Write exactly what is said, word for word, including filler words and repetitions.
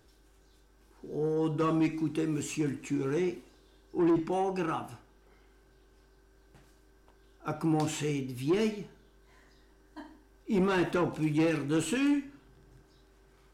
Oh, d'en m'écouter, monsieur le curé, on n'est pas grave. A commencé à être vieille, il m'a un temps plus hier dessus.